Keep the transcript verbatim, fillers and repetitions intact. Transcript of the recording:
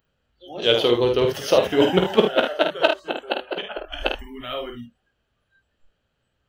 Je hebt zo'n groot hoofd, dat staat gewoon op. Hoe houden die?